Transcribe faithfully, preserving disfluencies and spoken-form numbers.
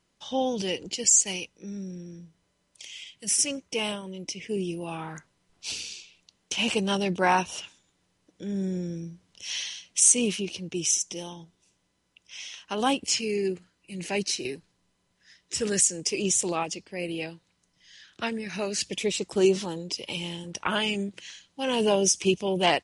hold it and just say, mmm, and sink down into who you are. Take another breath. Mmm. See if you can be still. I'd like to invite you to listen to Easologic Radio. I'm your host, Patricia Cleveland, and I'm one of those people that